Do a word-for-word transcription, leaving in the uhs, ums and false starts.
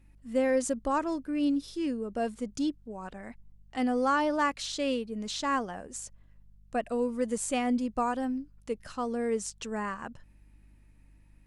There is a bottle-green hue above the deep water, and a lilac shade in the shallows, but over the sandy bottom the color is drab.